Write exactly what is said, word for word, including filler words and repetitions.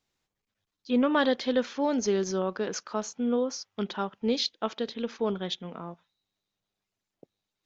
Die Nummer der Telefonseelsorge ist kostenlos und taucht nicht auf der Telefonrechnung auf.